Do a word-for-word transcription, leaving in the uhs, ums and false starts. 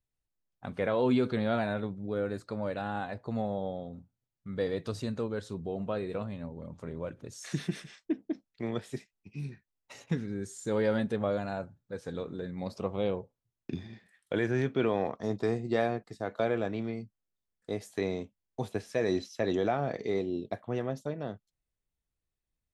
Aunque era obvio que no iba a ganar, weón, es como era, es como Bebeto ciento versus bomba de hidrógeno, weón, pero igual, pues, ¿Cómo así? pues, obviamente va a ganar pues, el, el monstruo feo. Vale, socio, pero entonces ya que se acabe el anime, este, usted se, le- se leyó la, el, la- ¿cómo se llama esta vaina?